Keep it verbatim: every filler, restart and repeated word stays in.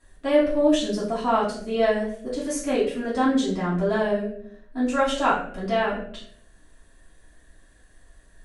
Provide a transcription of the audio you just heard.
They are portions of the heart of the earth that have escaped from the dungeon down below, and rushed up and out.